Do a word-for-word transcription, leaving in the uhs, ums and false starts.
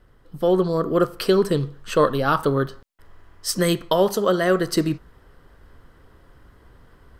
Voldemort would have killed him shortly afterward. Snape also allowed it to be